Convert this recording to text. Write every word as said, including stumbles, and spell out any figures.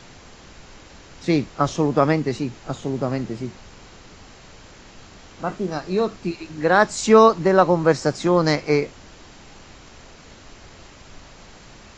Sì, assolutamente sì, assolutamente sì. Martina, io ti ringrazio della conversazione e